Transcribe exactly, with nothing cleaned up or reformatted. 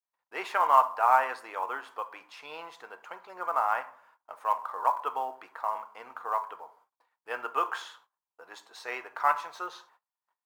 They shall not die as the others, but be changed in the twinkling of an eye, and from corruptible become incorruptible. Then the books, that is to say, the consciences,